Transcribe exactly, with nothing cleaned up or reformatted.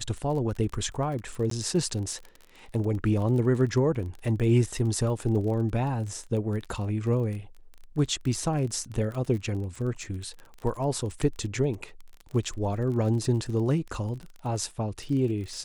to follow what they prescribed for his assistance, and went beyond the river Jordan, and bathed himself in the warm baths that were at Kaliroe, which, besides their other general virtues, were also fit to drink, which water runs into the lake called Asphaltiris,